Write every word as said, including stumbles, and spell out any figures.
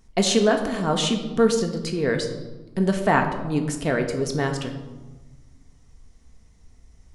As she left the house, she burst into tears, and the fat Mewks carried to his master.